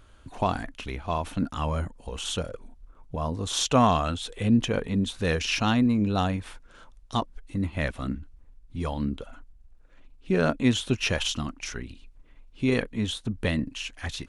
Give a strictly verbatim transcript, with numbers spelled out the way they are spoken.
quietly half an hour or so, while the stars enter into their shining life up in heaven yonder. Here is the chestnut tree, here is the bench at its